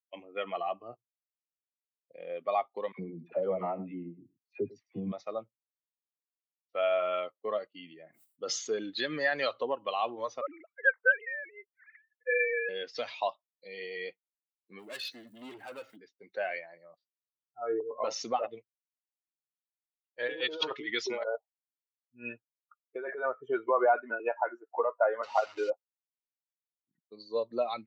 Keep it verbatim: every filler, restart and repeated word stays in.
من غير ما ألعبها. آآ بالعب كورة من بيتهيألي وأنا عندي ست سنين مثلًا. فالكورة أكيد يعني، بس الgym يعني يعتبر بالعبه مثلًا لحاجات تانية يعني آآ صحة، آآ ما بيبقاش ليه الهدف الاستمتاع يعني مثلًا. أيوه، آه. بس بعد م آآ كده، كده ما شكل فيش جسمك. إمم. كده، كده ما فيش أسبوع بيعدّي من غير حجز الكورة بتاع يوم الأحد ده. بالضبط، لأ عن